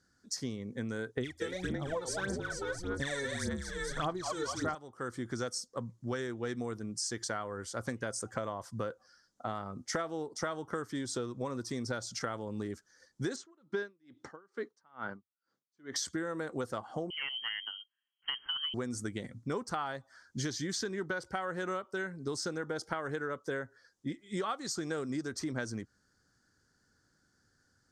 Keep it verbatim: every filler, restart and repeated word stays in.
in the eighth inning, I want to say. And obviously, it's travel curfew because that's a way, way more than six hours. I think that's the cutoff. But um, travel, travel curfew, so one of the teams has to travel and leave. This would have been the perfect time to experiment with a home wins the game. No tie. Just you send your best power hitter up there. They'll send their best power hitter up there. You, you obviously know neither team has any.